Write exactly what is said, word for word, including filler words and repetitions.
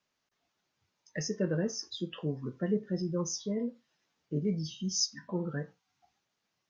À cette adresse se trouvent le palais présidentiel et l'édifice du Congrès.